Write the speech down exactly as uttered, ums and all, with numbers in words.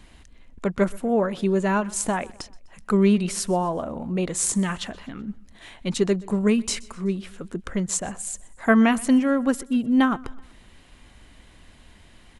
But before he was out of sight, a greedy swallow made a snatch at him, and to the great grief of the princess, her messenger was eaten up.